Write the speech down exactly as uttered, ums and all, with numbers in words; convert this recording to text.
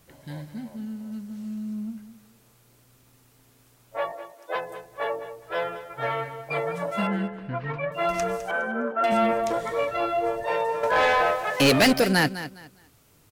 E bentornati